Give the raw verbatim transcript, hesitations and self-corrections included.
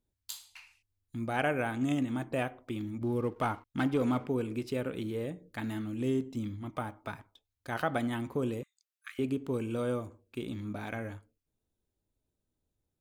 Mbarara ngene matek pim Buru Park ma jo mapol gicito iye ka neno lee tim mapatpat. Kaka ba Nyankole ayigi pol loyo ki I Mbarara.